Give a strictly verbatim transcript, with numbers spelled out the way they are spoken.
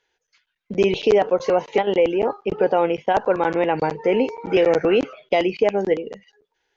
Dirigida por Sebastián Lelio y protagonizada por Manuela Martelli, Diego Ruiz y Alicia Rodríguez.